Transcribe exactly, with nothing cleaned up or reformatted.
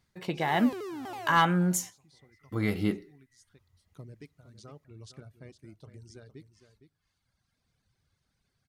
again, and we get hit.